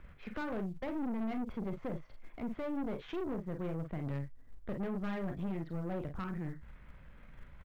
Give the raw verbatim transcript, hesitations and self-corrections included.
She followed, begging the men to desist, and saying that she was the real offender, but no violent hands were laid upon her.